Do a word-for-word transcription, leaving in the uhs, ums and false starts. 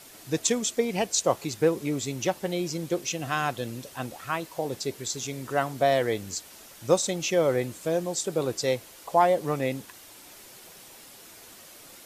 The two-speed headstock is built using Japanese induction hardened and high-quality precision ground bearings, thus ensuring thermal stability, quiet running